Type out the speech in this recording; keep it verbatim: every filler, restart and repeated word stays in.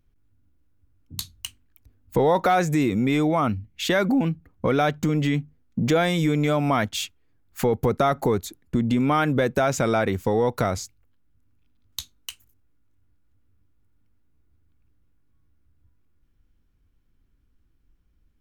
For Workers' Day, May first, Segun Olatunji join union march for Port Harcourt to demand better salary for workers.